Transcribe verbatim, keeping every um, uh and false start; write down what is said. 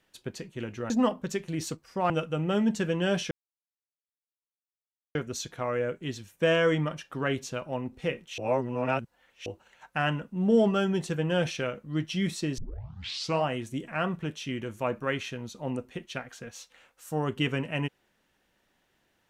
this particular drone. It's not particularly surprising that the moment of inertia of the Sicario is very much greater on pitch, and more moment of inertia reduces size, the amplitude of vibrations on the pitch axis for a given energy